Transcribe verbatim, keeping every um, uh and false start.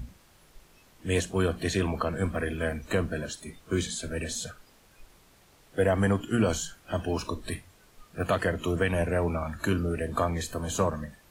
Mies pujotti silmukan ympärilleen kömpelösti fyysisessä vedessä. Vedä minut ylös, hän puuskutti, ja takertui veneen reunaan kylmyyden kangistamin sormin,